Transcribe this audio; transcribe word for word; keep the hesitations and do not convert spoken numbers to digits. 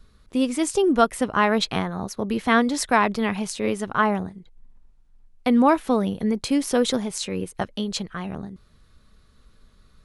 The existing books of Irish annals will be found described in our Histories of Ireland, and more fully in the two social histories of ancient Ireland.